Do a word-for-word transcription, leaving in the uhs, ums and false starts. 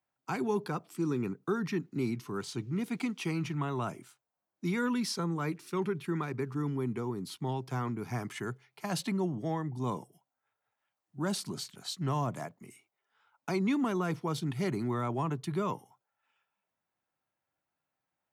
I woke up feeling an urgent need for a significant change in my life. The early sunlight filtered through my bedroom window in small-town New Hampshire, casting a warm glow. Restlessness gnawed at me. I knew my life wasn't heading where I wanted to go.